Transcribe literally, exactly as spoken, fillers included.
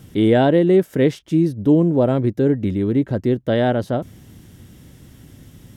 Arla fresh चीज दोन वरां भितर डिलिव्हरी खातीर तयार आसा ?